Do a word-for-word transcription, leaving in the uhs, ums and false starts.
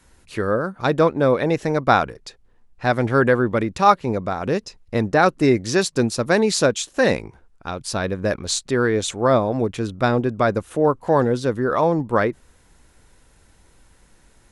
Cure? I don't know anything about it. Haven't heard everybody talking about it, and doubt the existence of any such thing outside of that mysterious realm which is bounded by the four corners of your own bright